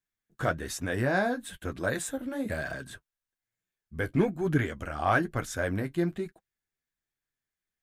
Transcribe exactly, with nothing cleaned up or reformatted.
Kad es neēdzu, tad lai es ar neēdzu. Bet nu gudrie brāļi par saimniekiem tiku.